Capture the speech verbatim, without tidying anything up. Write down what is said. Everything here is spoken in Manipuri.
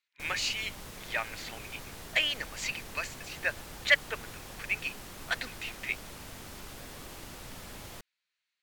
ꯃꯁꯤ ꯌꯥꯝꯅ ꯁꯥꯎꯅꯤꯡꯉꯤ꯫ ꯑꯩꯅ ꯃꯁꯤꯒꯤ ꯕꯁ ꯑꯁꯤꯗ ꯆꯠꯄ ꯃꯇꯝ ꯈꯨꯗꯤꯡꯒꯤ ꯑꯗꯨꯝ ꯊꯦꯡꯊꯩ꯫